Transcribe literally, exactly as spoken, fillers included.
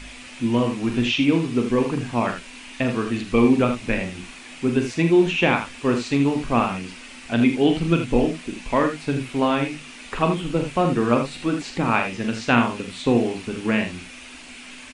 Love with a shield of the broken heart, ever his bow doth bend, with a single shaft for a single prize, and the ultimate bolt that parts and flies comes with a thunder of split skies and a sound of souls that rend.